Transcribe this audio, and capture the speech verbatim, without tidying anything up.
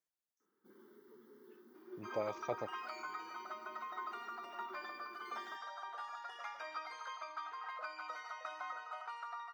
أنت في خطر.